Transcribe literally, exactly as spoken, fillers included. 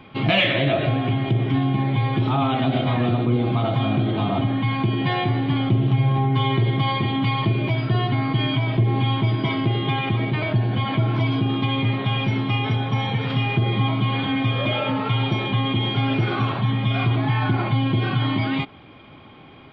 Hei, ayo. Ada kata orang mulia para sahabat kita.